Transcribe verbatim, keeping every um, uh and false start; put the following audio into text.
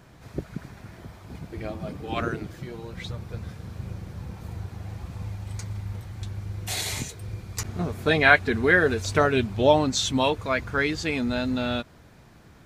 We got like water in the fuel or something. Oh, the thing acted weird. It started blowing smoke like crazy, and then uh,